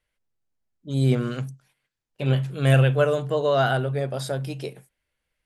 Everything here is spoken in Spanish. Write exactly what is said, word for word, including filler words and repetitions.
Y mm, que me, me recuerda un poco a, a lo que me pasó aquí, que